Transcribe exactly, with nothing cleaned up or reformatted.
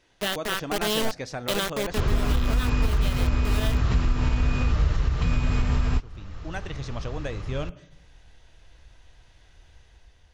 Cuatro semanas en las que San Lorenzo debe ser una trigésima segunda edición